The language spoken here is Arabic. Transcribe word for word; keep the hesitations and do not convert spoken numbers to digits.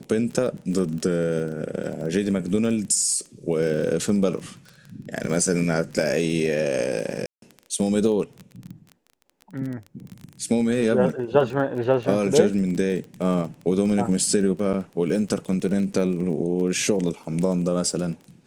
بنتا ضد جيدي ماكدونالدز وفين بالور. يعني مثلا هتلاقي اسمهم ايه دول؟ اسمهم ايه يا ابني؟ الجاجمنت اه الجاجمنت داي اه ودومينيك ميستيريو بقى والانتر كونتيننتال والشغل الحمضان ده مثلا.